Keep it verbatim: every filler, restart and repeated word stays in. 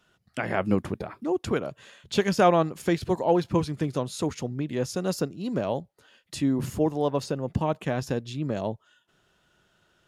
I have no Twitter. No Twitter. Check us out on Facebook. Always posting things on social media. Send us an email to for the love of cinema podcast at gmail